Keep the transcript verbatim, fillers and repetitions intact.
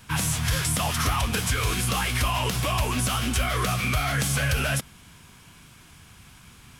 Salt crown the dunes like old bones under a merciless